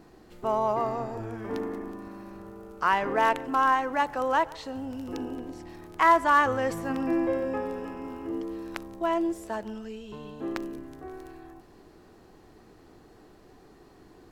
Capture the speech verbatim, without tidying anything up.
For I racked my recollections as I listened, when suddenly